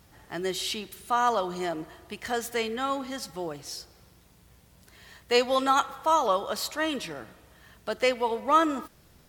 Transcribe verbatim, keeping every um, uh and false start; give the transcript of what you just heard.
and the sheep follow him because they know his voice. They will not follow a stranger, but they will run